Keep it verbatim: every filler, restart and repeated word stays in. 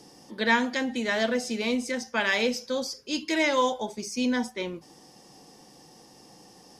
gran cantidad de residencias para estos y creó oficinas de empleo.